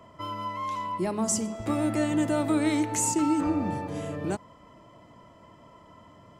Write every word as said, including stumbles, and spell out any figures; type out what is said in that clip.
ja ma siit põgeneda võiksin.